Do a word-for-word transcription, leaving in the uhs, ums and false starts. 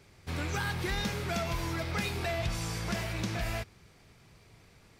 The rock and roll bring me, bring me.